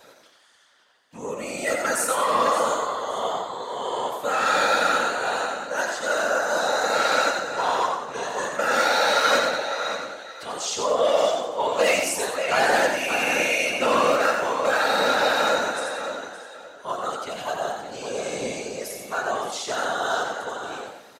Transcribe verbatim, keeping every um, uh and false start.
آنا که حرم نیست منو شرم کنی